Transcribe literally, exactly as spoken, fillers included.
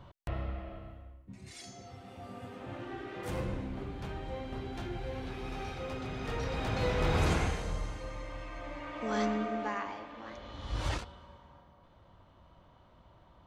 One by one.